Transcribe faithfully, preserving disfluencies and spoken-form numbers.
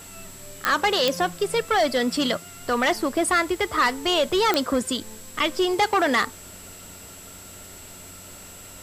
আবার এসব কিসের প্রয়োজন ছিল? তোমরা সুখে শান্তিতে থাকবে, এতেই আমি খুশি। আর চিন্তা করো না।